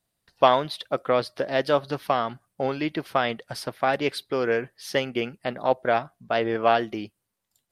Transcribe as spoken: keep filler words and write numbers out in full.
Bounced across the edge of the farm only to find a safari explorer singing an opera by Vivaldi.